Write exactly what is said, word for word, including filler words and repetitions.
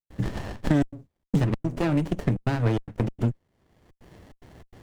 คืออย่างลูกแก้วนี่คิดถึงมากเลยอยากไปดู